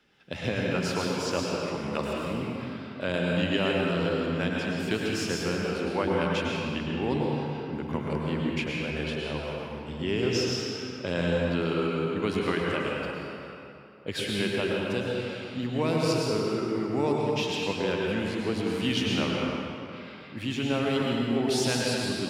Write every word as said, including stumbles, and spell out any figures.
And that's why it started from nothing and began in uh, nineteen thirty-seven as a wine merchant in Libourne, the company which I manage now for years. And uh, he was a very talented, extremely talented. He was a, a word which is probably abused. He was a visionary. Visionary in all senses of the